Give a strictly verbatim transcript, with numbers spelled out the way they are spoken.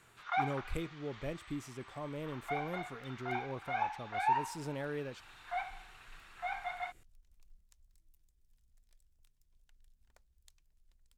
you know, capable bench pieces to come in and fill in for injury or foul trouble. So this is an area that